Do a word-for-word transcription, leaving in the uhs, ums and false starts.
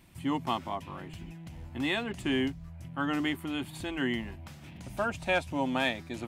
fuel pump operation. And the other two are going to be for the sender unit. The first test we'll make is a